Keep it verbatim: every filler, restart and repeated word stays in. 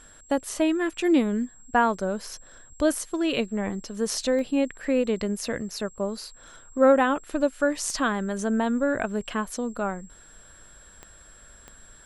That same afternoon, Baldos, blissfully ignorant of the stir he had created in certain circles, rode out for the first time as a member of the castle guard.